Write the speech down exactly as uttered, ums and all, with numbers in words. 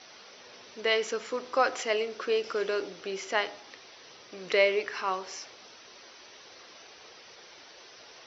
There is a food court selling Kueh Kodok beside Derrick house.